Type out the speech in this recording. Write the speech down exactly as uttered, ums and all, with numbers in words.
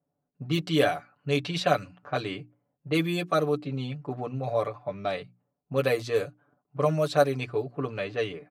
द्वितीया (नैथि सान) खालि देवी पार्वतीनि गुबुन महर हमनाय मोदायजो ब्रह्मचारिणीखौ खुलुमनाय जायो।